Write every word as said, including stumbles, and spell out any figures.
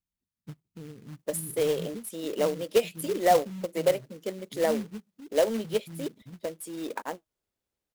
بس أنتِ لو نجحتِ لو خدي بالِك من كلمة لو، لو نجحتِ فأنتِ عن